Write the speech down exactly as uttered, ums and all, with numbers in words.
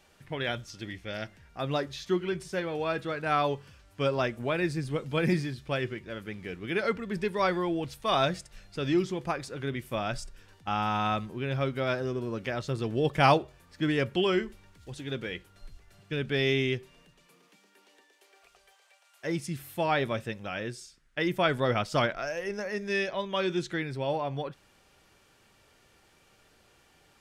Probably answer, to be fair. I'm like struggling to say my words right now. But like, when is his when is his player pick ever been good? We're gonna open up his Div Rival Awards first. So the Ultimate packs are gonna be first. Um, we're gonna go a little bit, get ourselves a walkout. It's gonna be a blue. What's it gonna be? It's gonna be eighty-five, I think that is. eighty-five Rojas. Sorry, uh, in the in the on my other screen as well. I'm watching.